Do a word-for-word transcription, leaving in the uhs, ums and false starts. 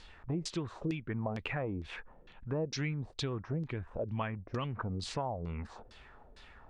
They still sleep in my cave. Their dream still drinketh at my drunken songs.